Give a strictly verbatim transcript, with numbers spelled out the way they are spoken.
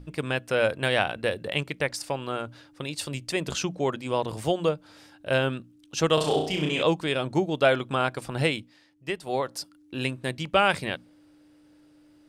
met uh, nou ja, de, de ankertekst van, uh, van iets van die twintig zoekwoorden die we hadden gevonden. Um, zodat we op die manier ook weer aan Google duidelijk maken van... hey, dit woord linkt naar die pagina.